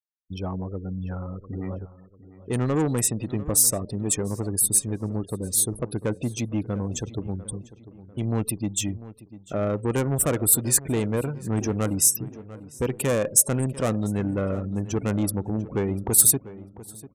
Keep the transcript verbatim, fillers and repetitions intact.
diciamo, a casa mia qui. E non avevo mai sentito in passato, invece è una cosa che sto sentendo molto adesso, il fatto che al T G dicano a un certo punto, in molti T G, uh, vorremmo fare questo disclaimer, noi giornalisti, perché stanno entrando nel, nel giornalismo, comunque in questo settore,